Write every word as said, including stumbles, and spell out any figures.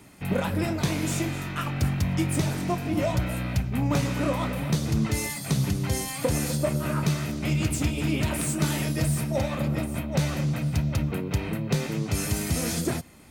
Проклинающий ад и тех, кто пьет мою кровь. Только что ад впереди, я знаю, без спора, без спора.